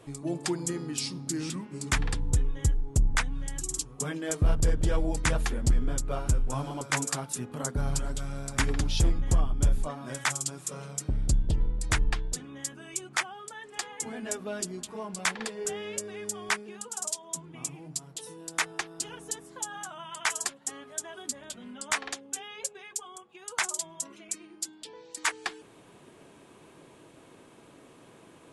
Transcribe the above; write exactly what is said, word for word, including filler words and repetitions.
won't name me Shuperu. Whenever baby I will be a friend, me meba. Wa mama ponkati praga, you mushimpa mefa, mefa, mefa. Whenever you call my name, whenever you call my name, baby, won't you hold me? Yes, it's hard, and you'll never, never know. Baby, won't you hold me?